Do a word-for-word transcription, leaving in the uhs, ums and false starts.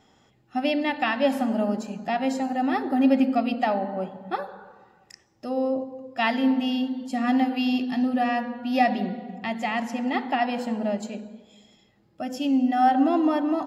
હવે એમના કાવ્ય સંગ્રહો છે। કાવ્ય સંગ્રહમાં ઘણી બધી કવિતાઓ હોય। હા, તો કાલિંદી, જાહ્નવી, અનુરાગ, પિયાબીન આ ચાર છે એમના કાવ્ય સંગ્રહ છે। પછી નર્મ મર્મ